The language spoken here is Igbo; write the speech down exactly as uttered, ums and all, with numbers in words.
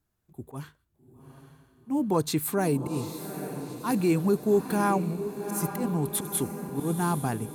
N'ụbọchị Fraịde, a ga-enwekwa oke anwụ site n'ụtụtụ ruo n'abalị.